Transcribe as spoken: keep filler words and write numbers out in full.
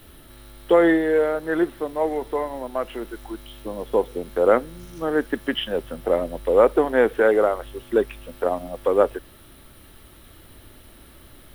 Той не липсва много, особено на мачовете, които са на собствен терен. Нали, типичният централен нападател. Ние сега играем с леки централни нападатели.